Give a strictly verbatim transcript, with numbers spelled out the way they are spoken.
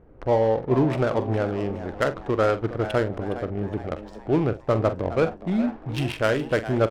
po różne odmiany języka, które wykraczają poza ten język nasz wspólny, standardowy i dzisiaj takim